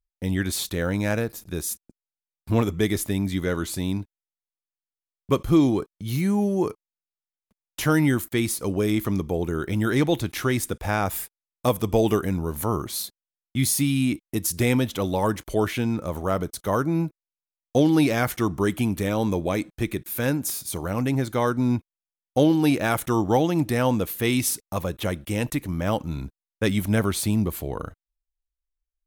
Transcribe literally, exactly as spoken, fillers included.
and you're just staring at it, this one of the biggest things you've ever seen. But Pooh, you turn your face away from the boulder and you're able to trace the path of the boulder in reverse. You see it's damaged a large portion of Rabbit's garden. Only after breaking down the white picket fence surrounding his garden, only after rolling down the face of a gigantic mountain that you've never seen before.